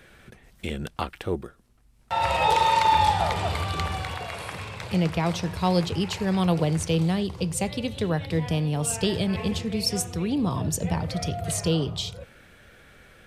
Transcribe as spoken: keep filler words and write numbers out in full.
in October. In a Goucher College atrium on a Wednesday night, Executive Director Danielle Staten introduces three moms about to take the stage.